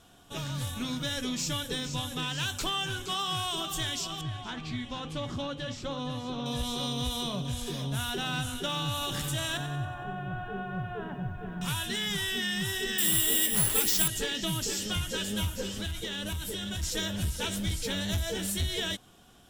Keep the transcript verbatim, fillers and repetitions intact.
روبرو شده با ملک الموتش، هر کی با تو خودشو در انداخته. علی وحشت دشمن از نفت بگه رزمشه، تصمیه که ارسیه